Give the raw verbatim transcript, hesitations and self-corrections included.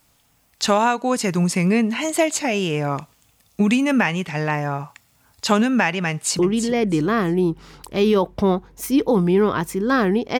저하고 제 동생은 한 살 차이예요. 우리는 많이 달라요. 저는 말이 많지만 오rílẹ̀-èdè láàrin ẹyọ kan sí òmíràn àti láàrin